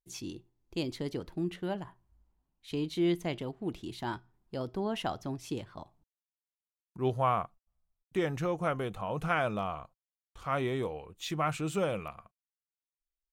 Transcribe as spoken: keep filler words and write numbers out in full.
起，电车就通车了。谁知在这物体上有多少宗邂逅？如花，电车快被淘汰了，他也有七八十岁了。